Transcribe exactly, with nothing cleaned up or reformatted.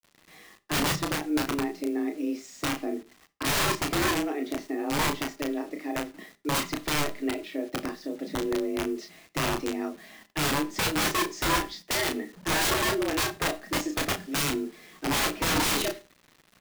And this was like nineteen ninety-seven. I'm not interested in it. I'm interested in like the kind of metaphoric nature of the battle between Louis and the A D L. Um, so it wasn't so much then. And I remember when that book, this is the book Vim, and when it came out,